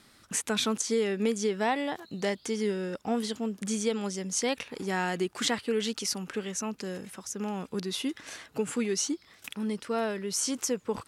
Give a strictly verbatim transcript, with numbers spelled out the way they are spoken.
C'est un chantier médiéval daté d'environ dixième onzième siècle. Il y a des couches archéologiques qui sont plus récentes forcément au-dessus, qu'on fouille aussi. On nettoie le site pour